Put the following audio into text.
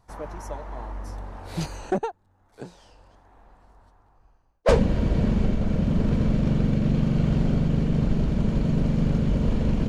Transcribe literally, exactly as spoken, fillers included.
Sweaty salt marks.